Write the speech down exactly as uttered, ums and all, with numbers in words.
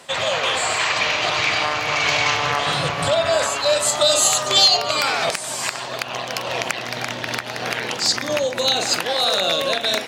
Goodness, it's the school bus! School bus one.